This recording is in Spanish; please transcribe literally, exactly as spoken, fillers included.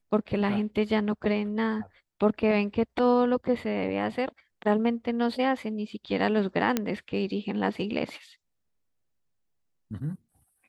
porque la Claro, gente ya no cree en nada, porque ven que todo lo que se debe hacer realmente no se hace, ni siquiera los grandes que dirigen las iglesias. ujú.